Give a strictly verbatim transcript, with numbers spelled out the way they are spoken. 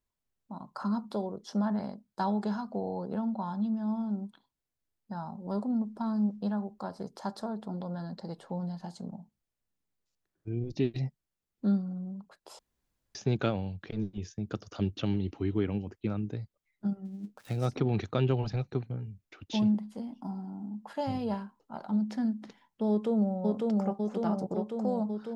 막 강압적으로 주말에 나오게 하고 이런 거 아니면 야, 월급 루팡이라고까지 자처할 정도면 되게 좋은 회사지 뭐. 그지. 음, 그치. 있으니까 어, 괜히 있으니까 또 단점이 보이고 이런 거 같긴 한데 음, 그치. 생각해보면 객관적으로 생각해보면 좋지. 좋은데지? 어, 그래, 음. 야. 아, 아무튼 너도 뭐 너도 뭐 그렇고 너도 나도 뭐 너도 뭐 그렇고 너도